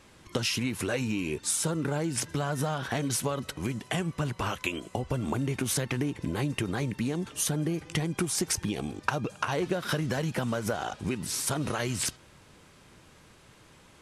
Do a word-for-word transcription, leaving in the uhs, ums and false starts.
तशरीफ लाइए sunrise plaza Handsworth with ample parking. Open Monday to Saturday nine to nine P M, Sunday ten to six P M. अब आएगा खरीदारी का मजा विद सनराइज